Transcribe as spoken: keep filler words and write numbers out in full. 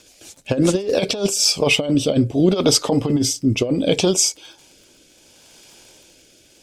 Henry Eccles, wahrscheinlich ein Bruder des Komponisten John Eccles.